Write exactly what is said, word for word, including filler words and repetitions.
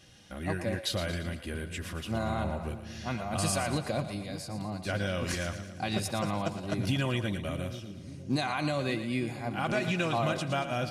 No, you're, okay. you're excited. I get it. It's your first one. No, no, but I know. It's uh, just I look up to you guys so much. I know. Yeah. I just don't know what to do. Do you know anything about us? No, I know that you have. I bet you know as much about us